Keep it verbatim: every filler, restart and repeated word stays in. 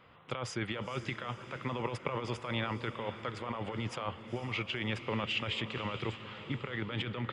trasy Via Baltica. Tak na dobrą sprawę zostanie nam tylko tak zwana obwodnica Łomży, czyli niespełna trzynaście kilometrów i projekt będzie domknięty.